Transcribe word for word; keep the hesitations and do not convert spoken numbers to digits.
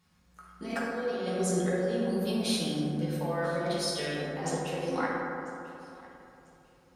Nickelodeon was an early movie machine before registered as a trademark.